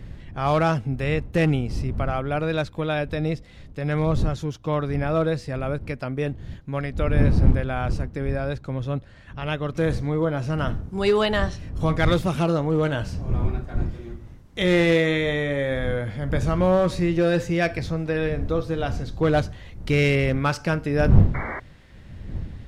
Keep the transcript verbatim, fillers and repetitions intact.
Ahora de tenis, y para hablar de la escuela de tenis tenemos a sus coordinadores y a la vez que también monitores de las actividades, como son Ana Cortés. Muy buenas, Ana. Muy buenas. Juan Carlos Fajardo, muy buenas. Hola, buenas tardes, Antonio. Eh, empezamos y yo decía que son de dos de las escuelas que más cantidad